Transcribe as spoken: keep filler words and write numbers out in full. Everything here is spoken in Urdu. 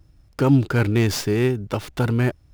کم کرنے سے دفتر میں